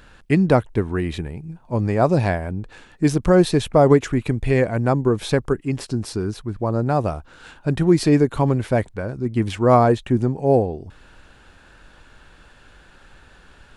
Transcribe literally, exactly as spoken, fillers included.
Inductive reasoning, on the other hand, is the process by which we compare a number of separate instances with one another until we see the common factor that gives rise to them all.